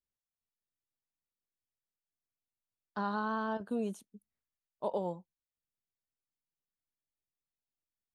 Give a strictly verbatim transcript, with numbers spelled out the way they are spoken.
아, 그럼 이제, 어어.